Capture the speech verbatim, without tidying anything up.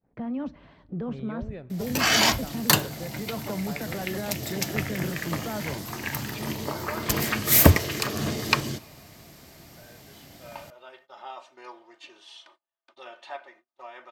años, dos Millón más de decido con mucha claridad que este es el resultado. Uh, an eight and a half mil, which is the tapping diameter.